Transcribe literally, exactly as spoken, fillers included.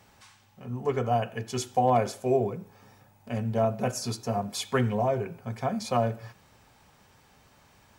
And look at that, it just fires forward, and uh, that's just um, spring loaded. Okay, so